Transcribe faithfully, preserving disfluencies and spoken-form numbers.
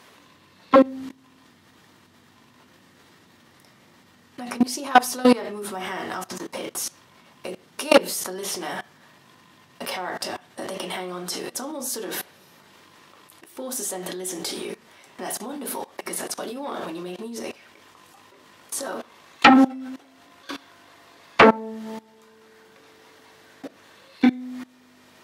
Now can you see how slowly I move my hand after the pits? It gives the listener a character that they can hang on to. It's almost sort of forces them to listen to you. And that's wonderful, because that's what you want when you make music. So,